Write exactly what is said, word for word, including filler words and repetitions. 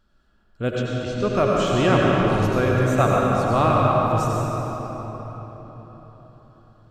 Lecz istota przejawu pozostaje ta sama, zła,